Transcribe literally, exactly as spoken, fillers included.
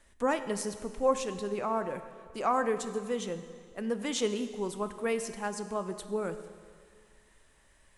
Brightness is proportioned to the ardor, the ardor to the vision, and the vision equals what grace it has above its worth.